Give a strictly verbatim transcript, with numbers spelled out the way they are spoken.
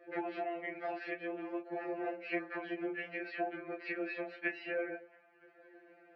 Une pensée de nouveau courant, j'ai reçu une obligation de motivation spéciale.